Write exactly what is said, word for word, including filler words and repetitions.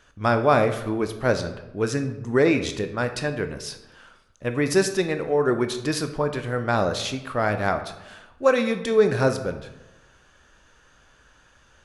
My wife, who was present, was enraged at my tenderness, and resisting an order which disappointed her malice, she cried out, "What are you doing, husband?"